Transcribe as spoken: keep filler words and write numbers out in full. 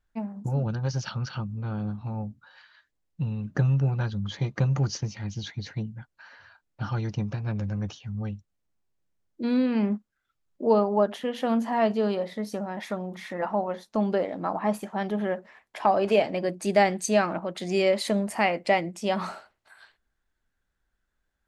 这样子。不过我那个是长长的，然后嗯，根部那种脆，根部吃起来是脆脆的，然后有点淡淡的那个甜味。嗯，我我吃生菜就也是喜欢生吃，然后我是东北人嘛，我还喜欢就是炒一点那个鸡蛋酱，然后直接生菜蘸酱。